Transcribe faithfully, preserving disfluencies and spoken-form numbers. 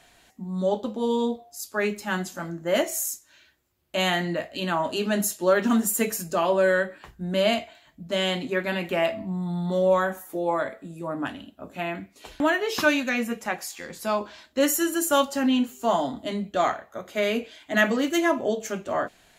multiple spray tans from this and, you know, even splurge on the six dollar mitt, then you're gonna get more for your money, okay? I wanted to show you guys the texture. So this is the self-tanning foam in dark, okay? And I believe they have ultra dark.